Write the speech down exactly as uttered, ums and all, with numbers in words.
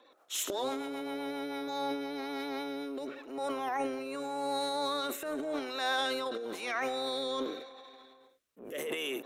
صم بكم عمي فهم لا يرجعون. Dari